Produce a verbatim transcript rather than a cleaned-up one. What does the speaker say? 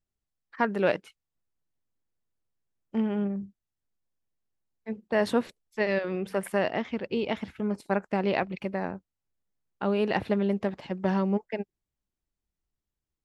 لحد دلوقتي. امم انت شفت مسلسل اخر ايه اخر فيلم اتفرجت عليه قبل كده؟ او ايه الافلام اللي انت بتحبها وممكن؟